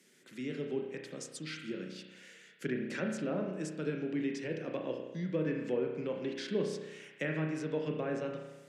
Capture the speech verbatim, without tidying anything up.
wäre wohl etwas zu schwierig. Für den Kanzler ist bei der Mobilität aber auch über den Wolken noch nicht Schluss. Er war diese Woche bei Sandra